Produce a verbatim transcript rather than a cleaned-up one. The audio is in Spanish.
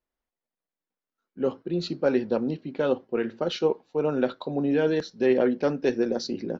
Los principales damnificados por el fallo fueron las comunidades de habitantes de las islas.